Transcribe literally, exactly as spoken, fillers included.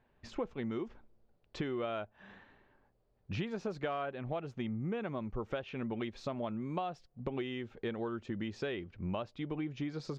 swiftly move to uh, Jesus as God, and what is the minimum profession and belief someone must believe in order to be saved? Must you believe Jesus as